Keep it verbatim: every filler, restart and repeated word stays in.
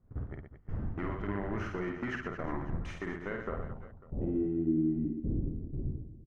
И вот у него вышла эпишка, там, четыре трека. И